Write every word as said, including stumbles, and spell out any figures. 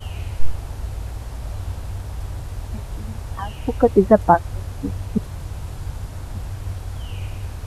азбука безопасности.